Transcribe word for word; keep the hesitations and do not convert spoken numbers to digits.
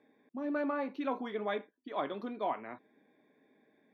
ไม่ไม่ไม่ที่เราคุยกันไว้พี่อ๋อยต้องขึ้นก่อนนะ